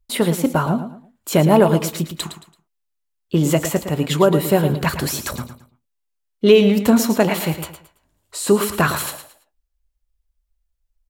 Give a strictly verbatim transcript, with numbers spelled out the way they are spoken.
et ses parents, Tiana leur explique tout. Ils acceptent avec joie de faire une tarte au citron. Les lutins sont à la fête, sauf Tarf.